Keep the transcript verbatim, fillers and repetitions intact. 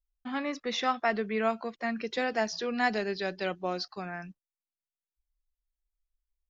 آنها نیز به شاه بد و بیراه گفتند که چرا دستور نداده جاده را باز کنند.